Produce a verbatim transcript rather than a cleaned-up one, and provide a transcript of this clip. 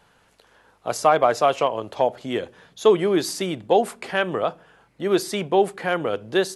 a side-by-side shot on top here. So you will see both camera, you will see both camera, this